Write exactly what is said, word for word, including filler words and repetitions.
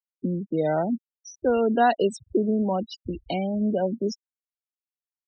easier. So that is pretty much the end of this